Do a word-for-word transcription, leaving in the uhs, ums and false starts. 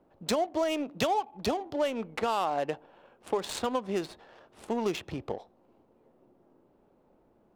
Don't blame, don't, don't blame God for some of his foolish people.